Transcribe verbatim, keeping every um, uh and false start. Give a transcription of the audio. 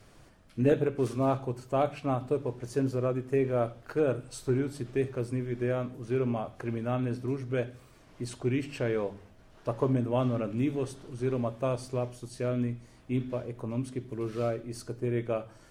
ne prepozna kot takšna, to je pa predvsem zaradi tega, ker storilci teh kaznivih dejanj oziroma kriminalne združbe izkoriščajo tako imenovano ranljivost oziroma ta slab socialni in pa ekonomski položaj, iz katerega